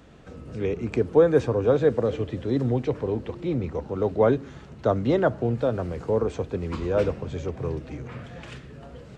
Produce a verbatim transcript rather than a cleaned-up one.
eh, y que pueden desarrollarse para sustituir muchos productos químicos, con lo cual también apuntan a la mejor sostenibilidad de los procesos productivos.